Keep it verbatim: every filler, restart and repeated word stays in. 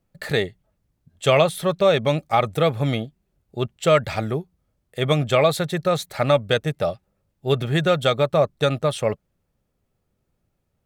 ଲଦାଖ୍‌ରେ ଜଳସ୍ରୋତ ଏବଂ ଆର୍ଦ୍ରଭୂମି, ଉଚ୍ଚ ଢାଲୁ ଏବଂ ଜଳସେଚିତ ସ୍ଥାନ ବ୍ୟତୀତ ଉଦ୍ଭିଦ ଜଗତ ଅତ୍ୟନ୍ତ ସ୍ୱଳ୍ପ ।